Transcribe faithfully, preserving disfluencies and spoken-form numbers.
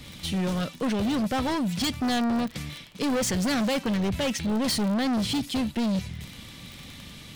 sur Aujourd'hui on part au Vietnam. Et ouais, ça faisait un bail qu'on n'avait pas exploré ce magnifique pays.